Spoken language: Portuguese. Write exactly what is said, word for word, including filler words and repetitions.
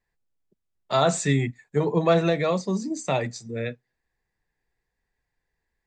Ah, sim. Eu- o mais legal são os insights, né?